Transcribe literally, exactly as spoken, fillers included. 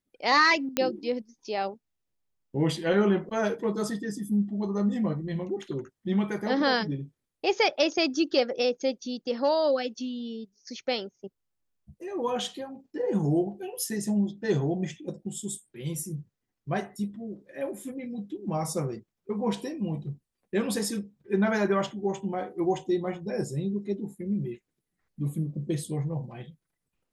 Ai, meu Deus do céu. Oxe, aí eu lembro, ah, pronto, eu assisti esse filme por conta da minha irmã, que minha irmã gostou. Minha irmã tem até o boneco Aham. dele. Esse, é- esse é de quê? Esse é de terror ou é de suspense? Eu acho que é um terror. Eu não sei se é um terror misturado com suspense, mas, tipo, é um filme muito massa, velho. Eu gostei muito. Eu não sei se, na verdade, eu acho que eu gosto mais, eu gostei mais do desenho do que do filme mesmo, do filme com pessoas normais.